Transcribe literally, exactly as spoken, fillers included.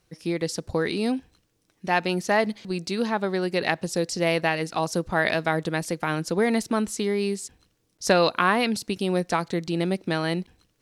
here to support you. That being said, we do have a really good episode today that is also part of our Domestic Violence Awareness Month series. So I am speaking with Doctor Dina McMillan.